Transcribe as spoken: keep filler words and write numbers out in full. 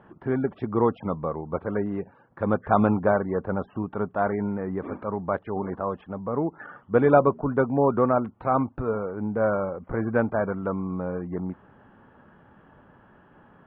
ትልልቅ ችግሮች ነበሩ። በተለይ ከመታመን ጋር የተነሱ ጥርጣሬን የፈጠሩባቸው ሁኔታዎች ነበሩ። በሌላ በኩል ደግሞ ዶናልድ ትራምፕ እንደ ፕሬዚደንት አይደለም የሚ